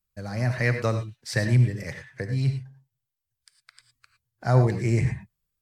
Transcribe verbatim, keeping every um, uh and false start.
العيان هيفضل سليم للاخر. فدي اول ايه